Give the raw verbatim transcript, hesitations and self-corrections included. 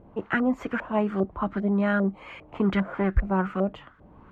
Ni angen sicrhau fod popeth yn iawn cyn dechrau'r cyfarfod.